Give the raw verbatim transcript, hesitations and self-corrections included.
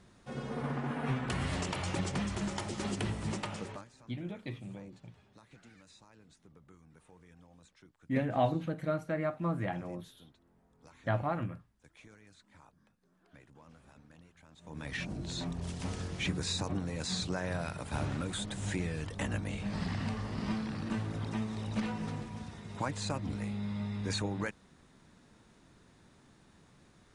yirmi dört yaşındaydı. Yani Avrupa transfer yapmaz yani Oğuz. Yapar mı? She was suddenly a slayer of her most feared enemy. Quite suddenly, this already